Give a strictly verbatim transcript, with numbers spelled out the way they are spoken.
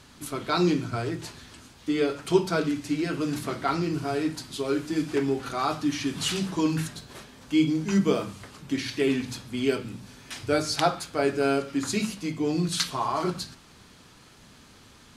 Vergangenheit, der totalitären Vergangenheit sollte demokratische Zukunft gegenübergestellt werden. Das hat bei der Besichtigungsfahrt